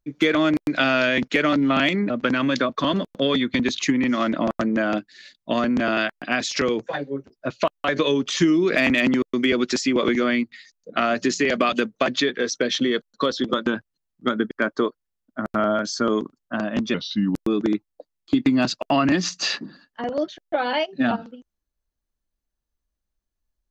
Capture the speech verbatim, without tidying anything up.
get on uh, get online, uh, banama dot com, or you can just tune in on on uh, on uh, Astro five oh two, and and you'll be able to see what we're going uh, to say about the budget, especially. Of course, we've got the we've got the Dato, uh, so uh, and Jess will be keeping us honest. I will try. Yeah. Um,